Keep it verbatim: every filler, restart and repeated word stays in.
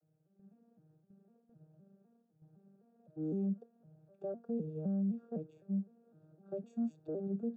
Нет, так и я не хочу. Хочу что-нибудь